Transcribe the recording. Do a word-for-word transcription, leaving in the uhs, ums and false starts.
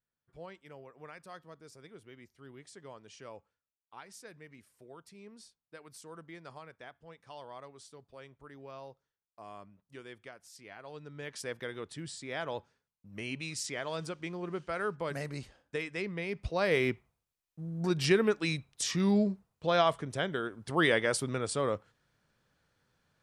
point, you know, when I talked about this, I think it was maybe three weeks ago on the show, I said maybe four teams that would sort of be in the hunt. At that point, Colorado was still playing pretty well. Um, you know, they've got Seattle in the mix. They've got to go to Seattle. Maybe Seattle ends up being a little bit better, but maybe they, they may play legitimately two playoff contender, three, I guess, with Minnesota.